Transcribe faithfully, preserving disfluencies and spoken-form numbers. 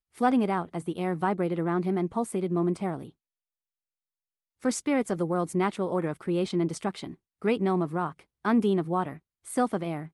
flooding it out as the air vibrated around him and pulsated momentarily. For spirits of the world's natural order of creation and destruction, Great Gnome of Rock, Undine of Water, Sylph of Air,